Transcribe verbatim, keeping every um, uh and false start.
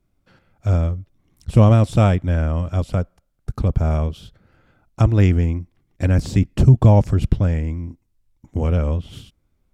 Uh, so I'm outside now, outside the clubhouse. I'm leaving, and I see two golfers playing. What else?